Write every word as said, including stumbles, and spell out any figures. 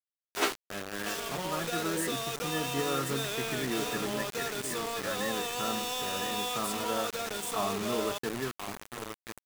Ee, ama bence böyle ikisini bir arada bir şekilde yürütebilmek gerekiyor. Yani evet sen e, insanlara anında ulaşabiliyorsun.